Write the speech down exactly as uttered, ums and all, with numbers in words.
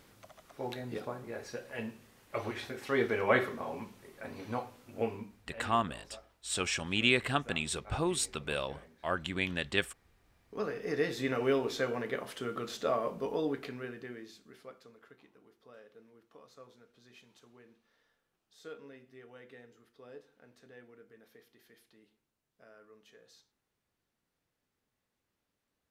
Four games yeah. played, yes, and of which three have been away from home, and you've not won. To comment, social media companies opposed the bill, arguing that different. Well, it, it is. You know, we always say we want to get off to a good start, but all we can really do is reflect on the cricket that we've played, and we've put ourselves in a position to win. Certainly the away games we've played, and today would have been a fifty fifty uh, run chase.